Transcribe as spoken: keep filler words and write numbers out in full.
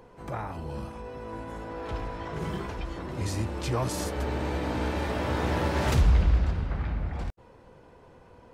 Power. Is it just?